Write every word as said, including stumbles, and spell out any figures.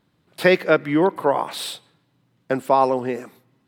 Take up your cross and follow him.